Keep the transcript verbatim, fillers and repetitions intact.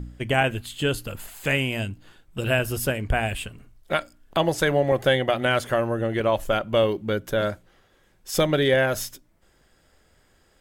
the guy that's just a fan that has the same passion. I, I'm going to say one more thing about NASCAR, and we're going to get off that boat. But uh, somebody asked,